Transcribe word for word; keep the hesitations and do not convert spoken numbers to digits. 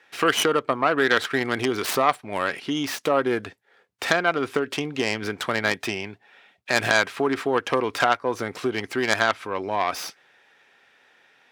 First showed up on my radar screen when he was a sophomore. He started ten out of the thirteen games in twenty nineteen and had forty-four total tackles, including three and a half for a loss.